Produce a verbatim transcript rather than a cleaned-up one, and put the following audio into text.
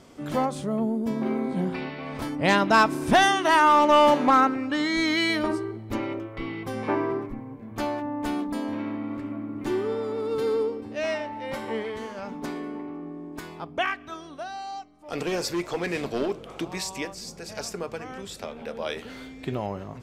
crossroads, and I fell down on my knees. Ooh, yeah, yeah. I backed the Lord. Andreas, willkommen in Rot. Du bist jetzt das erste Mal bei den Bluestagen dabei. Genau, ja.